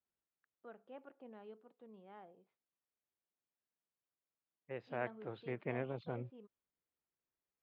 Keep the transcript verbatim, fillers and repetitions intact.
¿Por qué? Porque no hay oportunidades. Y la Exacto, sí, justicia tienes es razón. pésima.